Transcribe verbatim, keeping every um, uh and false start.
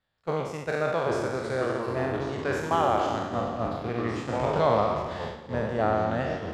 komiks internetowy, z tego co ja zrozumiałem, później to jest malarz, nad, nad, nad którym mieliśmy kontrolę medialny.